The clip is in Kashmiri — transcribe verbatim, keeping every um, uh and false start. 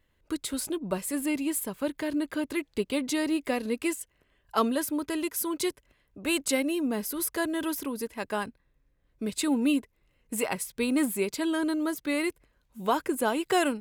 بہٕ چھس نہٕ بسہِ ذریعہٕ سفر کرنہٕ خٲطرٕ ٹکٹ جٲری کرنہٕ کس عملس متعلق سوچتھ بے چینی محسوس کرنہ رُس روزتھ ہیکان۔ مےٚ چھےٚ امید ز اسہ پیٚیہ نہٕ زیچھن لٲنن منٛز پیٲرتھ وق ضایع کرن۔